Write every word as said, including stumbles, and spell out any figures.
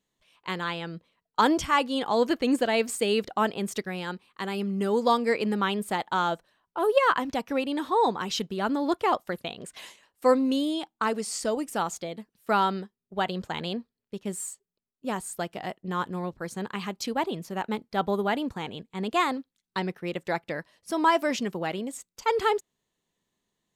And I am untagging all of the things that I have saved on Instagram, and I am no longer in the mindset of, oh yeah, I'm decorating a home, I should be on the lookout for things. For me, I was so exhausted from wedding planning because, yes, like a not normal person, I had two weddings, so that meant double the wedding planning. And again, I'm a creative director, so my version of a wedding is ten times.